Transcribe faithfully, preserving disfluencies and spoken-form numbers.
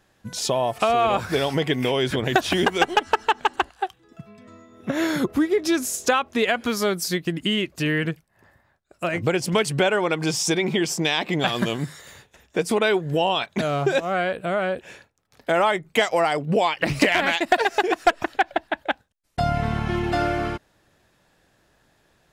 soft, so oh. they, don't, they don't make a noise when I chew them. We could just stop the episode so you can eat, dude. Like, but it's much better when I'm just sitting here snacking on them. That's what I want. Uh, all right, all right. And I get what I want, damn it.